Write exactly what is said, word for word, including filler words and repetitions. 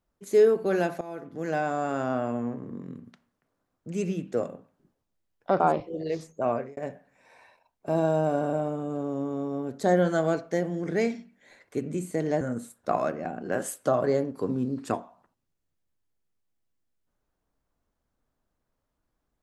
Inizio io con la formula mm, di rito Ok. delle storie. Eh, c'era una volta un re che disse alla storia, la storia incominciò.